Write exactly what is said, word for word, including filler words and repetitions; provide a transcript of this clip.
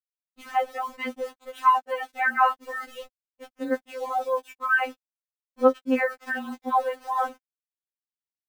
You had no business to have that hair out dirty. If there be one will try. Look here, Colonel All in One.